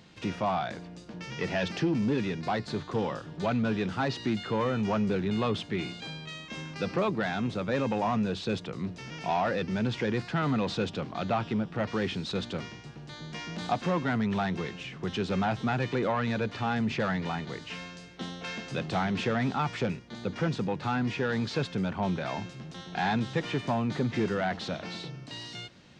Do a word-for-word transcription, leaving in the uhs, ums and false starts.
fifty-five. It has two million bytes of core, one million high-speed core and one million low-speed. The programs available on this system are Administrative Terminal System, a document preparation system. A programming language, which is a mathematically oriented time-sharing language. The time-sharing option, the principal time-sharing system at Holmdel, and picture phone computer access.